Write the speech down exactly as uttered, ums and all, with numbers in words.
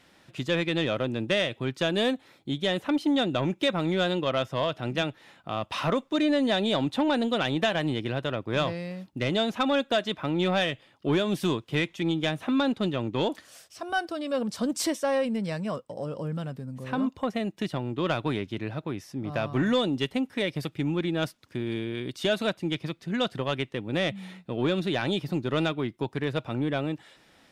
기자회견을 열었는데 골자는 이게 한 삼십 년 넘게 방류하는 거라서 당장 어, 바로 뿌리는 양이 엄청 많은 건 아니다라는 얘기를 하더라고요. 네. 내년 삼월까지 방류할 오염수 계획 중인 게 한 삼만 톤 정도. 삼만 톤이면 그럼 전체 쌓여있는 양이 어, 어, 얼마나 되는 거예요? 삼 퍼센트 정도라고 얘기를 하고 있습니다. 아. 물론 이제 탱크에 계속 빗물이나 그 지하수 같은 게 계속 흘러 들어가기 때문에 음. 오염수 양이 계속 늘어나고 있고 그래서 방류량은